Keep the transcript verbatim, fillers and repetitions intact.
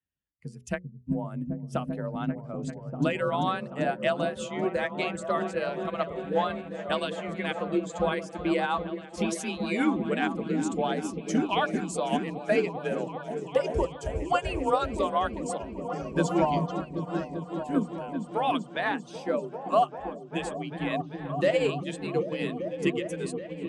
Because if Texas won, South Carolina would host. Later on, uh, L S U, that game starts uh, coming up at one. L S U's going to have to lose twice to be out. T C U would have to lose twice to Arkansas in Fayetteville. They put twenty runs on Arkansas this weekend. The Frogs Bats showed up this weekend. They just need a win to get to this